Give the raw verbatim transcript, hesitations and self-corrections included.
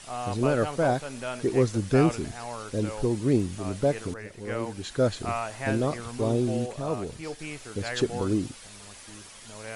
Uh, As a matter of fact, done, it, it was the Densons and the Pilgrims and the Beckmans that were under discussion, uh, and not Flying U Cowboys, uh, as Chip believed.